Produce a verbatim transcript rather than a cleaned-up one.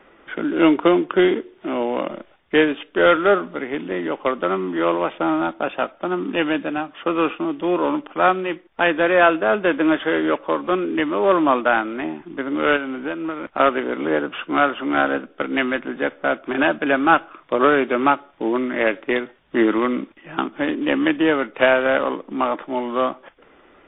Şol o gelişberler bir hille yukarıdan yol başlarına kaşaktanım demedine şodosunu dur onu planlayıp aydari elde elde dediğine şöyle yukarıdan neme olmalıdan ne bizim öğrenimizden bir adı verilir edip şunlar şunlar edip bir neme edilecek tatmine bilemek bolu ödemek bugün ertir buyurun yani neme diye bir teyze mağıtım oldu